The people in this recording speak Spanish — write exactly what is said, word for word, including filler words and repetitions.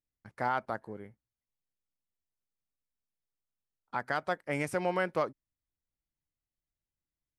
Katakuri. A Kata- en ese momento